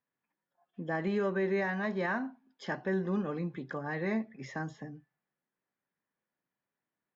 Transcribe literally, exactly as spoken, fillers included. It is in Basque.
Dario bere anaia txapeldun olinpikoa ere izan zen.